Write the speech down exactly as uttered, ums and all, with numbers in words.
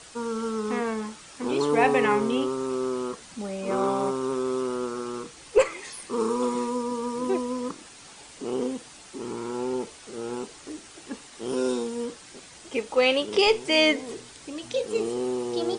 Uh, I'm just rubbing on you. Well. Give Granny kisses. Give me kisses. Give me